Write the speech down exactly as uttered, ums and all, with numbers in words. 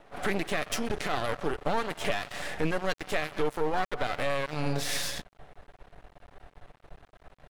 bring the cat to the collar, put it on the cat, and then let the cat go for a walkabout. And